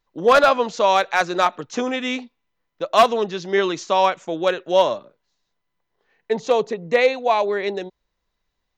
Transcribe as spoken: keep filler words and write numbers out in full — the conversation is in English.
One of them saw it as an opportunity. The other one just merely saw it for what it was. And so today, while we're in the